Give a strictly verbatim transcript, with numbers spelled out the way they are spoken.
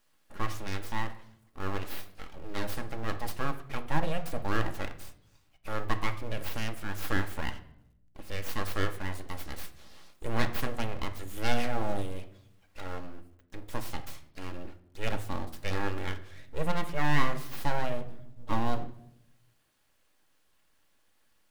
person answer, or would know something might disturb, I thought he answered one of things. Um, but that can get same for software. If you sell software as a business, you want something that's very um, implicit and beautiful to be on there. Even if you're selling um,